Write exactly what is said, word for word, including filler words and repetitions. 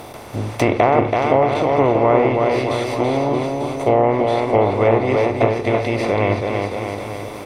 The app also provides school forms for various activities and